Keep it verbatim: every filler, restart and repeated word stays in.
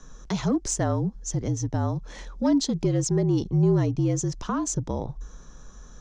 "I hope so," said Isabel. "One should get as many new ideas as possible."